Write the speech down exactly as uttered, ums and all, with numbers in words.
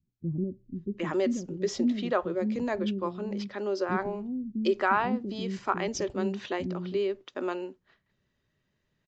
Wir haben jetzt ein bisschen viel auch über Kinder gesprochen. Ich kann nur sagen, egal wie vereinzelt man vielleicht auch lebt, wenn man